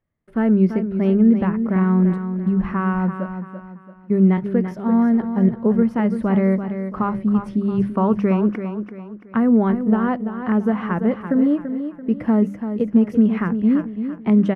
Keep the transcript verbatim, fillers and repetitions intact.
music playing in the background, you have your Netflix on, an oversized sweater, coffee, tea, fall drink. I want that as a habit for me because it makes me happy and